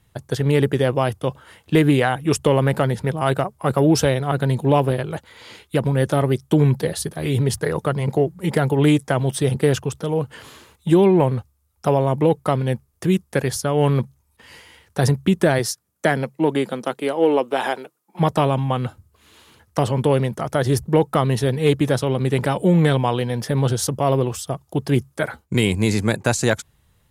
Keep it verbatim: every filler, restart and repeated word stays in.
että se mielipiteenvaihto leviää just tuolla mekanismilla aika, aika usein aika niin kuin laveelle. Ja mun ei tarvitse tuntea sitä ihmistä, joka niin kuin ikään kuin liittää mut siihen keskusteluun, jolloin tavallaan blokkaaminen Twitterissä on, tai sen pitäisi tämän logiikan takia olla vähän matalamman tason toimintaa. Tai siis blokkaamisen ei pitäisi olla mitenkään ongelmallinen semmoisessa palvelussa kuin Twitter. Niin, niin siis me tässä jaksossa